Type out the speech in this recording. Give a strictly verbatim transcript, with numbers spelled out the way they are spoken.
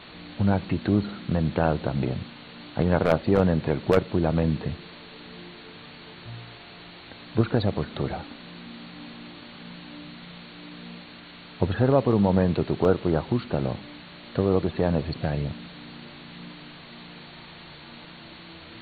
una actitud mental también. Hay una relación entre el cuerpo y la mente. Busca esa postura. Observa por un momento tu cuerpo y ajústalo, todo lo que sea necesario.